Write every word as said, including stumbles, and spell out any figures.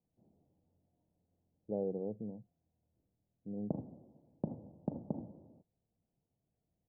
La verdad no, nunca.